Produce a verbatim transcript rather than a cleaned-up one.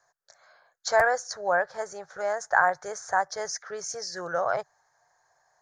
Cherest's work has influenced artists such as Chrissie Zullo and